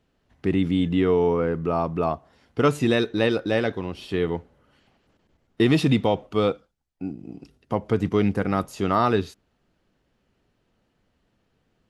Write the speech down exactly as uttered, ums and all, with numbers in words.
per i video e bla bla. Però sì, lei, lei- lei la conoscevo. E invece di pop, mh, pop tipo internazionale,